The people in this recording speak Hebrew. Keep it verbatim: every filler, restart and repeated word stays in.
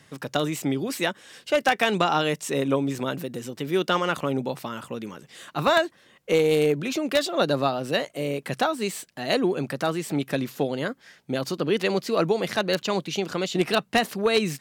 קטרזיס מרוסיה, שהייתה כאן בארץ לא מזמן, ודזרט הביאו אותם, אנחנו היינו בהופעה, אנחנו לא יודעים מה זה. אבל, בלי שום קשר לדבר הזה, קטרזיס, האלו הם קטרזיס מקליפורניה, מארצות הברית, והם הוציאו אלבום אחד ב-אלף תשע מאות תשעים וחמש, שנקרא Pathways